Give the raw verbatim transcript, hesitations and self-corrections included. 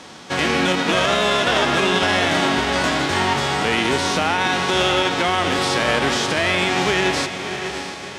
In the blood of the Lamb, lay aside the garments that are stained with sin.